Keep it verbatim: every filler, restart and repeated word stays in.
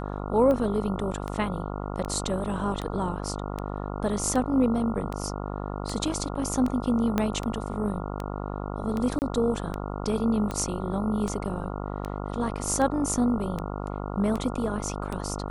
or of her living daughter Fanny, that stirred her heart at last, but a sudden remembrance, suggested by something in the arrangement of the room, of a little daughter dead in infancy long years ago, that like a sudden sunbeam melted the icy crust